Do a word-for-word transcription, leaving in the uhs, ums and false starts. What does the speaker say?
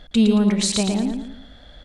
Do you understand?